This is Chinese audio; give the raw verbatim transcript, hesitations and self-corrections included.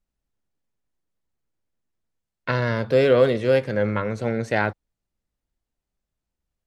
啊，对，然后你就会可能盲冲下